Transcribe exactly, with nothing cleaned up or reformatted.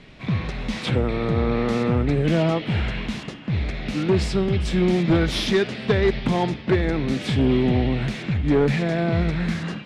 Turn it up. Listen to the shit they pump into your head.